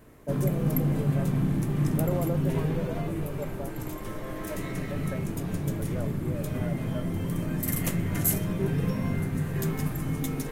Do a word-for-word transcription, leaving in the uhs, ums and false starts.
घर वालों से मांगने का नहीं हो सकता। बढ़िया होती है।